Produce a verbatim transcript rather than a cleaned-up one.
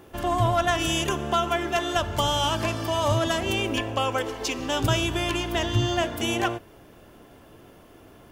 போல இருப்பவள் வெல்ல பாகை போல இனிப்பவள் சின்னமை விழி மெல்ல திற